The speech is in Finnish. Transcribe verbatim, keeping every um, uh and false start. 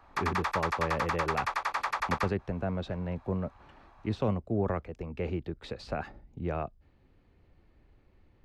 Yhdysvaltojen edellä. Mutta sitten tämmöisen niin kuin ison kuuraketin kehityksessä ja